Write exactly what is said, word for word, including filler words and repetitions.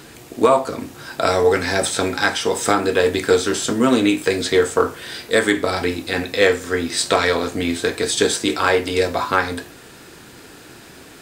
welcome. Uh, we're going to have some actual fun today because there's some really neat things here for everybody and every style of music. It's just the idea behind